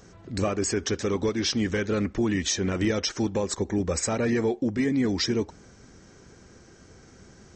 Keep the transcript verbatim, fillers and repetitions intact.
dvadesetčetvorogodišnji Vedran Puljić, navijač fudbalskog kluba Sarajevo, ubijen je u širok